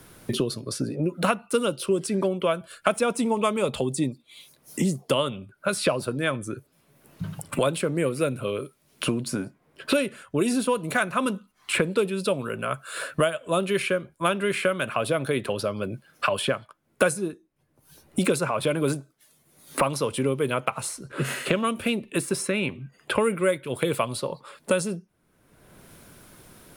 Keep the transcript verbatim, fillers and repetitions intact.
做什么事情。他真的除了进攻端，他只要进攻端没有投进 ，he's done。他小成那样子，完全没有任何阻止。所以我的意思是说，你看他们全队就是这种人啊 ，right？ Landry Shamet，Landry Shamet 好像可以投三分，好像，但是一个是好像，那个是防守绝对会被人家打死。Cameron Payne is the same。Torrey Craig 我可以防守，但是